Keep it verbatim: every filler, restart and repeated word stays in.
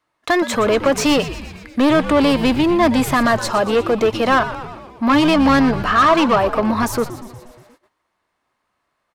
ton छोडेपछि मेरो टोली विभिन्न दिशामा छरिएको देखेर मैले मन भारी भएको महसुस